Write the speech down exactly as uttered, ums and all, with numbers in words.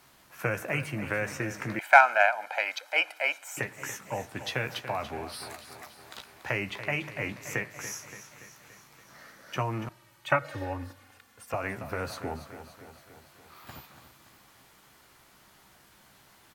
First eighteen verses can be found there on page eight eighty-six of the Church Bibles. Page eight eighty-six. John chapter one, starting at verse one.